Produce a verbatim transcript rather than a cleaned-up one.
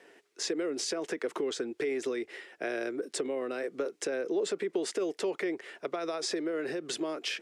St Mirren Celtic, of course, in Paisley um, tomorrow night. But uh, lots of people still talking about that St Mirren Hibs match